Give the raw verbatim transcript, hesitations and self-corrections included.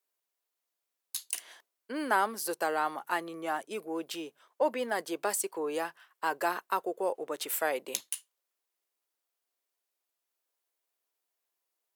Nna m zụtara m anyịnya igwe ojii. Obinna ji baịsikụl ya aga akwụkwọ ụbọchị Fraịde